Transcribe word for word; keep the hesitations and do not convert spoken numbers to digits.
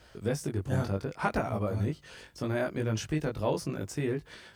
Weste gepumpt ja. hatte. Hat er aber ja. nicht, sondern er hat mir dann später draußen erzählt,